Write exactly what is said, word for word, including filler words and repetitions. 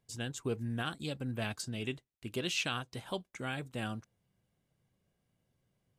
residents who have not yet been vaccinated to get a shot to help drive down